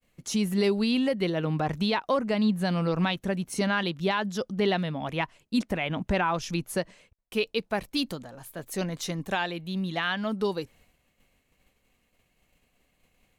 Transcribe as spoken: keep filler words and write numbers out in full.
Cisle Will della Lombardia organizzano l'ormai tradizionale viaggio della memoria, il treno per Auschwitz, che è partito dalla stazione centrale di Milano, dove